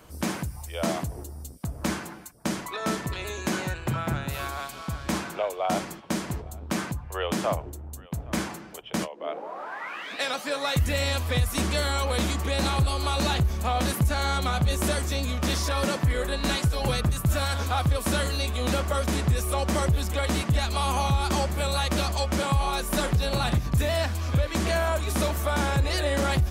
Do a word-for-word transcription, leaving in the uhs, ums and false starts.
Yeah. Look me in my eyes. No lie. Real talk. Real talk. What you know about it? And I feel like, damn, fancy girl, where you been all on my life? All this time I've been searching, you just showed up here tonight. So at this time, I feel certain the universe did this on purpose. Girl, you got my heart open like an open heart, searching like, damn, baby girl, you so fine, it ain't right.